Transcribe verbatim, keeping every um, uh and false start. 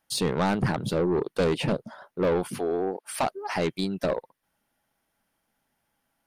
船灣淡水湖對出老虎筏喺邊度？